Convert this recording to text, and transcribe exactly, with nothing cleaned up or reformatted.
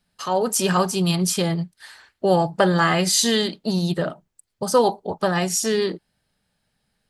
好几好几年前，我本来是 E 的，我说我我本来是